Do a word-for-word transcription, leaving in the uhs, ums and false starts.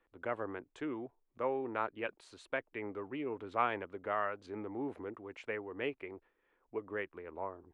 The government, too, though not yet suspecting the real design of the Guards in the movement which they were making, were greatly alarmed.